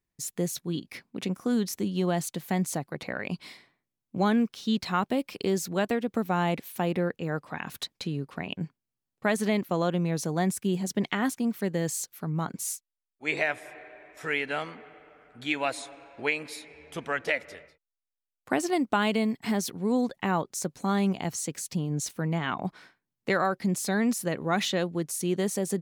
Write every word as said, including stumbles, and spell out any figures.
this week, which includes the U S Defense Secretary. One key topic is whether to provide fighter aircraft to Ukraine. President Volodymyr Zelensky has been asking for this for months. We have freedom. Give us wings to protect it. President Biden has ruled out supplying F sixteens for now. There are concerns that Russia would see this as a